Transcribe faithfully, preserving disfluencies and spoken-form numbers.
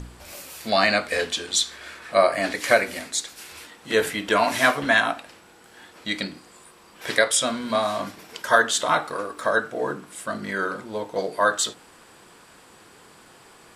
line up edges uh, and to cut against. If you don't have a mat, you can pick up some uh, cardstock or cardboard from your local art supply.